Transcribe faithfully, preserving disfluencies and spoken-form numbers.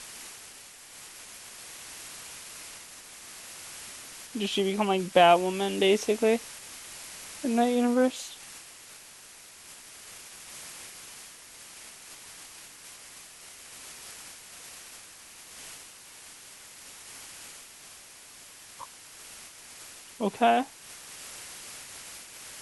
Does she become like Batwoman, basically, in that universe? Okay.